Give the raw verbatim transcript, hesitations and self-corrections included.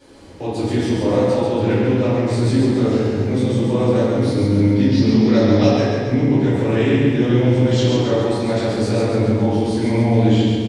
Pot să fie supărat sau tot dreptul, dar să sigur că nu sunt supărați de acum, sunt gândiți, sunt lucruri adevărate, nu putem fără ei. Eu le mulțumesc celor care au fost în această seară pentru că au susținut nouăzeci